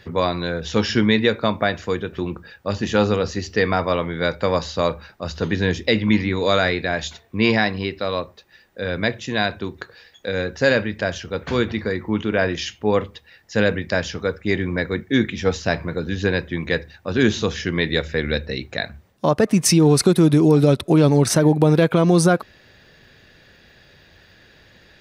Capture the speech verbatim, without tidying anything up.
van social media kampányt folytatunk, azt is azzal a szisztémával, amivel tavasszal azt a bizonyos egymillió aláírást néhány hét alatt megcsináltuk. Celebritásokat, politikai, kulturális, sport celebritásokat kérünk meg, hogy ők is osszák meg az üzenetünket az ő social media felületeiken. A petícióhoz kötődő oldalt olyan országokban reklámozzák,